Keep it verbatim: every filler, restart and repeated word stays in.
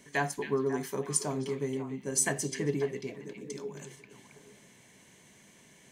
That's what we're really focused on, given the sensitivity of the data that we deal with.